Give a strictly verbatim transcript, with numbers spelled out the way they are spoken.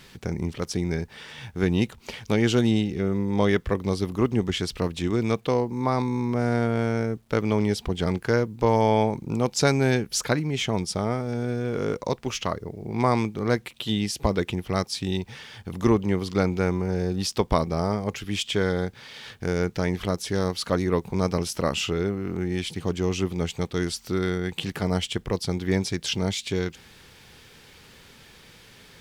ten inflacyjny wynik. No jeżeli moje prognozy w grudniu by się sprawdziły, no to mam pewną niespodziankę, bo no ceny w skali miesiąca odpuszczają. Mam lekki spadek inflacji w grudniu względem listopada. Oczywiście ta inflacja w skali roku nadal straszy. Jeśli chodzi o żywność, no to jest kilkanaście procent więcej, trzynaście